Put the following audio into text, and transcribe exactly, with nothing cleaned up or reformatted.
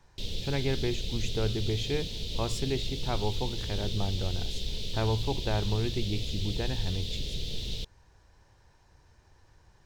چون اگر بهش گوش داده بشه حاصلش یک توافق خردمندانه است، توافق در مورد یکی بودن همه چیز.